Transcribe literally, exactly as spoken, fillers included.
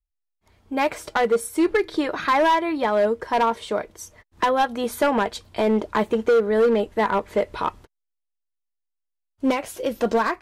Next are the super cute highlighter yellow cutoff shorts. I love these so much, and I think they really make the outfit pop. Next is the black